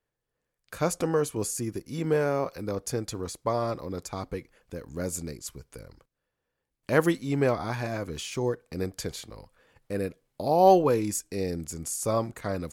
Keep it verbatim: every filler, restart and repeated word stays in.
Customers will see the email and they'll tend to respond on a topic that resonates with them. Every email I have is short and intentional, and it always ends in some kind of